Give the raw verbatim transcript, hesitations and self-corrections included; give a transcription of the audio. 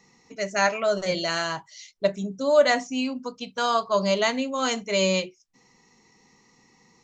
empezar lo de la, la pintura, así un poquito con el ánimo entre